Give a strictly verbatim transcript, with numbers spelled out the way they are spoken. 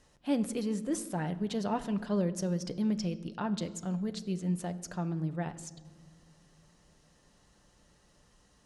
Hence, it is this side which is often colored so as to imitate the objects on which these insects commonly rest.